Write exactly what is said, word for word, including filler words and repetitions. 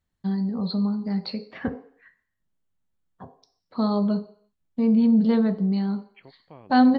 Yani o zaman gerçekten pahalı. Ne diyeyim bilemedim ya. Çok pahalı. Ben